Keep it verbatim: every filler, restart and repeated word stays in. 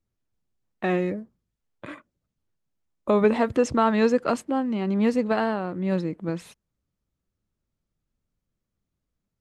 ايوه. وبتحب تسمع ميوزك اصلا؟ يعني ميوزك بقى، ميوزك بس؟